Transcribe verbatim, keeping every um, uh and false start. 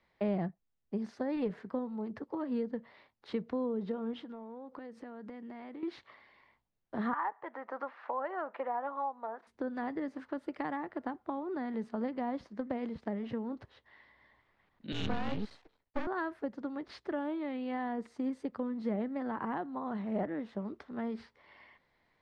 É, isso aí, ficou muito corrido. Tipo, o Jon Snow conheceu a Daenerys rápido e tudo foi, ó, criaram romance do nada e você ficou assim, caraca, tá bom, né? Eles são legais, tudo bem, eles estarem juntos. Uhum. Mas, sei lá, foi tudo muito estranho. E a Cersei com o Jaime lá, ah, morreram junto, mas